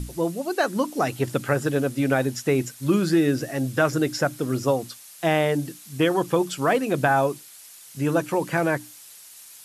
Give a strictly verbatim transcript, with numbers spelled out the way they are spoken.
Well, what would that look like if the president of the United States loses and doesn't accept the result? And there were folks writing about the Electoral Count Act